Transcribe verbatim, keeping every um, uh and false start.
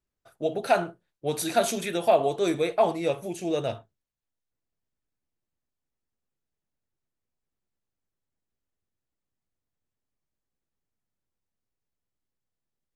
我不看，我只看数据的话，我都以为奥尼尔复出了呢。